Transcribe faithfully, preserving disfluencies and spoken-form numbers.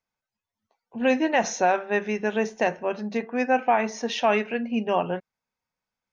Flwyddyn nesaf fe fydd yr Eisteddfod yn digwydd ar faes y Sioe Frenhinol yn